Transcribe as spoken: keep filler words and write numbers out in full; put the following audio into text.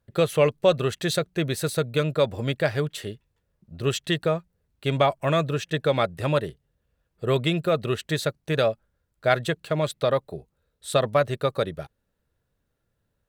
ଏକ ସ୍ୱଳ୍ପ ଦୃଷ୍ଟିଶକ୍ତି ବିଶେଷଜ୍ଞଙ୍କ ଭୂମିକା ହେଉଛି ଦୃଷ୍ଟିକ କିମ୍ବା ଅଣଦୃଷ୍ଟିକ ମାଧ୍ୟମରେ ରୋଗୀଙ୍କ ଦୃଷ୍ଟିଶକ୍ତିର କାର୍ଯ୍ୟକ୍ଷମ ସ୍ତରକୁ ସର୍ବାଧିକ କରିବା ।